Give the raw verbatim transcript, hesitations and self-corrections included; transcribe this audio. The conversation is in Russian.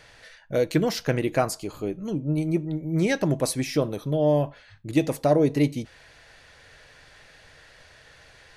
киношек американских, ну, не, не, не этому посвященных, но где-то второй, третий